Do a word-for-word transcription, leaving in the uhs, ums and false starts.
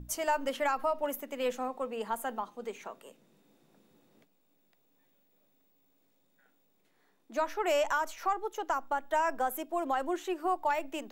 ছিলাম দেশের আবহাওয়া পরিস্থিতি নিয়ে সহকর্মী হাসান মাহমুদের সঙ্গে। যশোরে আজ সর্বোচ্চ তাপমাত্রা গাজীপুর ময়মনসিংহ কয়েকদিন